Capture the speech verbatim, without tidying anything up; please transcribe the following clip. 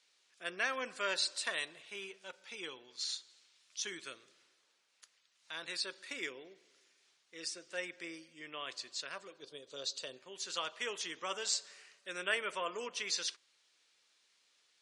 And now in verse ten, he appeals to them. And his appeal is that they be united. So have a look with me at verse ten. Paul says, I appeal to you, brothers, in the name of our Lord Jesus Christ,